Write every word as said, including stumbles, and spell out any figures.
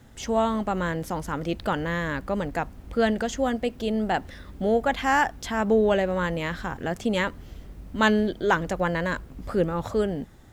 ช่วงประมาณ สองสาม อาทิตย์ก่อนหน้าก็เหมือนกับเพื่อนก็ชวนไปกินแบบหมูกระทะชาบูอะไรประมาณนี้ค่ะแล้วทีเนี้ยมันหลังจากวันนั้นอ่ะผื่นมันเอาขึ้น